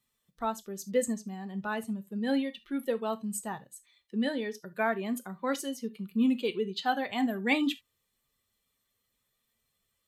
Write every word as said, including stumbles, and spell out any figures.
a prosperous businessman and buys him a familiar to prove their wealth and status. Familiars, or guardians, are horses who can communicate with each other and their range